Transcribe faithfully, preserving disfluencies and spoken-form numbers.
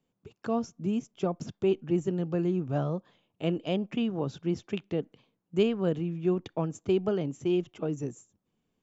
Because these jobs paid reasonably well and entry was restricted, they were reviewed on stable and safe choices.